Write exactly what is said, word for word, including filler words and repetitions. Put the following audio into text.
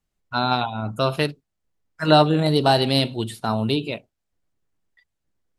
हाँ तो फिर चलो अभी मेरी बारी, मैं पूछता हूँ, ठीक है।